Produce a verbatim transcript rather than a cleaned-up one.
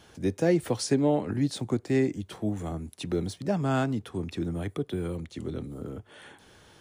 détail. Forcément, lui, de son côté, il trouve un petit bonhomme Spider-Man, il trouve un petit bonhomme Harry Potter, un petit bonhomme... Euh,